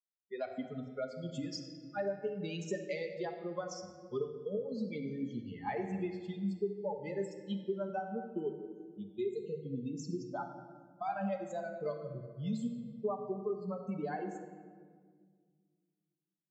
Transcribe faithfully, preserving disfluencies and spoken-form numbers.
pela FIFA nos próximos dias, mas a tendência é de aprovação. Foram onze milhões de reais investidos pelo Palmeiras e pela W Torre, empresa que administra o estádio, para realizar a troca do piso com a compra dos materiais